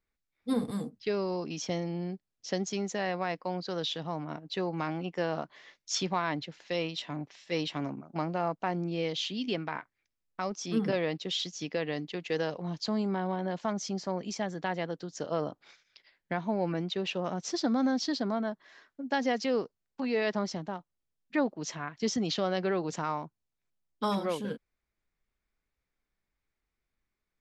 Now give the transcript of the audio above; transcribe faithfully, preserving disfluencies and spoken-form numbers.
嗯嗯就以前曾经在外工作的时候嘛，就忙一个企划案，就非常非常的忙，忙到半夜十一点吧，好几个嗯人，就十几个人，就觉得哇，终于忙完了，放轻松了，一下子大家都肚子饿了。然后我们就说啊，吃什么呢？吃什么呢？大家就不约而同想到肉骨茶，就是你说的那个肉骨茶哦，猪肉的。嗯是